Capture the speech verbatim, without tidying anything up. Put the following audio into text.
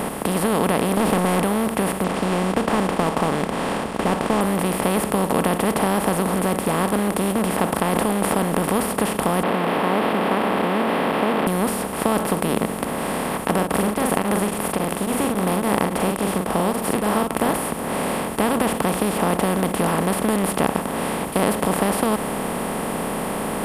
Diese oder ähnliche Meldungen dürften vielen bekannt vorkommen. Plattformen wie Facebook oder Twitter versuchen seit Jahren gegen die Verbreitung von bewusst gestreuten falschen Fakten, Fake News, vorzugehen. Aber bringt das angesichts der riesigen Menge an täglichen Posts überhaupt was? Darüber spreche ich heute mit Johannes Münster. Er ist Professor